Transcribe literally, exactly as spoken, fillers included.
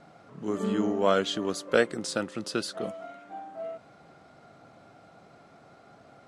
with you while she was back in San Francisco.